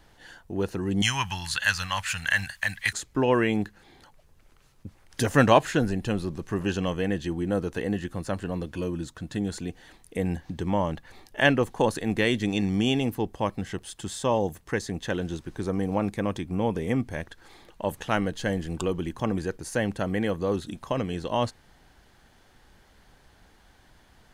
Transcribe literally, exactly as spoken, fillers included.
with renewables as an option and, and exploring different options in terms of the provision of energy. We know that the energy consumption on the globe is continuously in demand. And of course, engaging in meaningful partnerships to solve pressing challenges, because I mean, one cannot ignore the impact of climate change in global economies. At the same time, many of those economies are